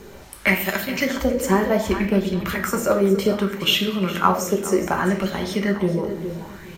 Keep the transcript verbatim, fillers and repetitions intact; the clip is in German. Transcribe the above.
Er veröffentlichte zahlreiche überwiegend praxisorientierte Broschüren und Aufsätze über alle Bereiche der Düngung.